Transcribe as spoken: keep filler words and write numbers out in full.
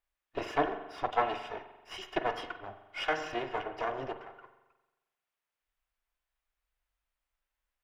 Les sels sont en effet systématiquement chassés vers le dernier des plateaux.